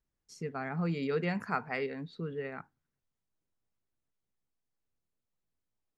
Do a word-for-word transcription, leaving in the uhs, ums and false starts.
戏吧，然后也有点卡牌元素这样。